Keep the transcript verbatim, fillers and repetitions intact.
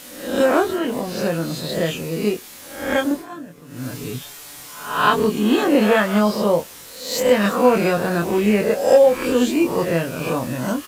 Αυτό λοιπόν θέλω να σας θέσω, γιατί πραγματικά με προβληματίζει. Από τη μία μεριά νιώθω στεναχώρια όταν απολύεται οποιοσδήποτε εργαζόμενο.